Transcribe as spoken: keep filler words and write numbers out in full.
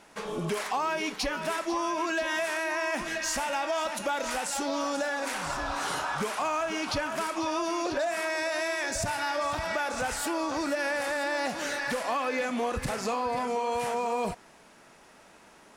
دعایی که قبوله، صلوات بر رسوله. دعایی که قبوله، صلوات بر رسوله. دعای مرتضی